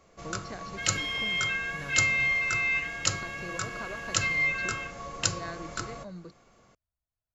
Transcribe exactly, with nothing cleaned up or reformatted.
ow'ekyasa ekirikumi na mwenda hakateebwaho kabaka kintu oyarugire omu